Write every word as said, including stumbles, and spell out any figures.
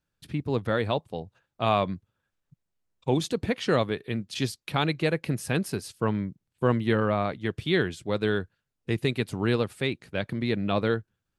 people are very helpful. Um, post a picture of it and just kind of get a consensus from from your uh, your peers, whether they think it's real or fake. That can be another